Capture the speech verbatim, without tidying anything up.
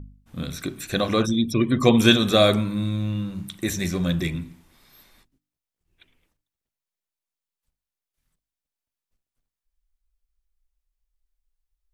Es gibt, ich kenne auch Leute, die zurückgekommen sind und sagen, "Mm, ist nicht so mein Ding."